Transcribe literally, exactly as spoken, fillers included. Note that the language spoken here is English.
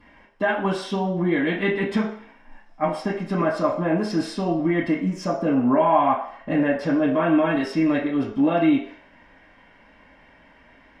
That was so weird. It, it, it took, I was thinking to myself, man, this is so weird to eat something raw, and that to, in my mind it seemed like it was bloody.